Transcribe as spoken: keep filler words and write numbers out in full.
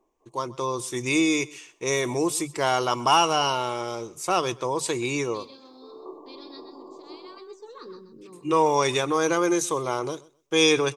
En cuanto C D, eh, música, lambada, ¿sabe? Todo seguido. Pero, pero la danza era venezolana, no. No, ella no era venezolana, pero